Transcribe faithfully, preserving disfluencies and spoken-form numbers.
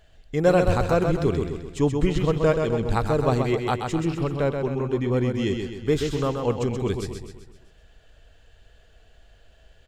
এনারা ঢাকার ভিতরে চব্বিশ ঘন্টা এবং ঢাকার বাইরে আটচল্লিশ ঘন্টায় পণ্য ডেলিভারি দিয়ে বেশ সুনাম অর্জন করেছে।